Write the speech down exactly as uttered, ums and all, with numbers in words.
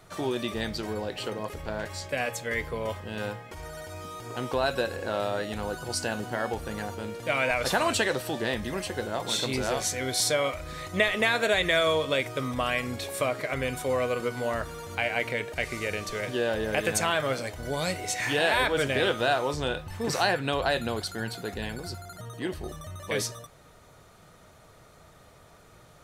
cool indie games that were like showed off at PAX. That's very cool. Yeah. I'm glad that, uh, you know, like the whole Stanley Parable thing happened. Oh, that was I kind of want to check out the full game. Do you want to check that out when Jesus, it comes out? It was so... Now, now that I know, like, the mind fuck I'm in for a little bit more, I, I could I could get into it. Yeah, yeah, At yeah. the time, I was like, what is happening? Yeah, it was a bit of that, wasn't it? Because I have no, I had no experience with the game. It was beautiful. Like, it was...